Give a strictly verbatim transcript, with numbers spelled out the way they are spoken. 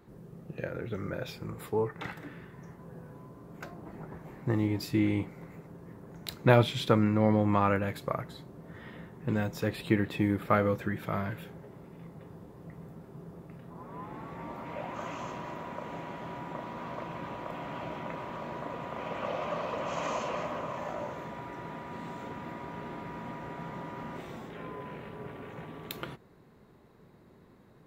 Yeah, there's a mess in the floor. Then you can see now it's just a normal modded Xbox, and that's Executor two five oh three five.